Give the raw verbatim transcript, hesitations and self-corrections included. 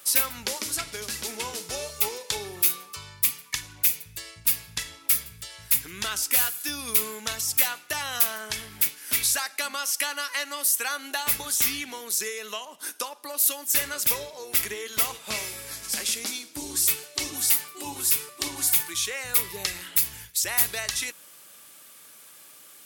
Você é um bom saber, um robô. Masca tu, mascatan. Saka maskana e nostranda bosimon zelo. Toplo sonce nas bo grelo. Sai cheio pus, pus, pus, pus. Prišel je, sebe či